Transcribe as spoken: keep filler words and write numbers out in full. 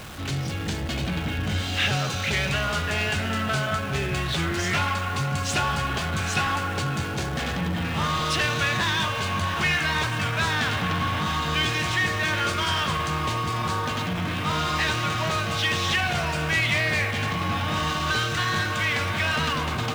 How can I end my misery? Stop, stop, stop. Tell me how will I survive through the trip that I'm on? After what you showed me, yeah, my mind feels gone.